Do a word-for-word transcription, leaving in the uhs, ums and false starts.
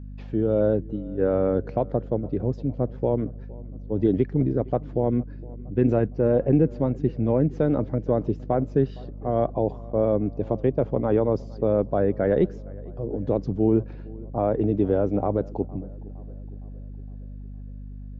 für die äh, Cloud-Plattform und die Hosting-Plattform und die Entwicklung dieser Plattform. Bin seit äh, Ende zwanzig neunzehn, Anfang zwanzig zwanzig äh, auch ähm, der Vertreter von IONOS äh, bei Gaia X äh, und dort sowohl äh, in den diversen Arbeitsgruppen